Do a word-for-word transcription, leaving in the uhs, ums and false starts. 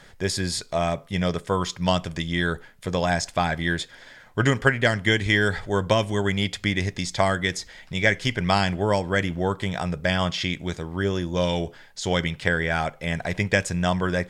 This is, uh, you know, the first month of the year for the last five years. We're doing pretty darn good here. We're above where we need to be to hit these targets. And you got to keep in mind, we're already working on the balance sheet with a really low soybean carryout. And I think that's a number that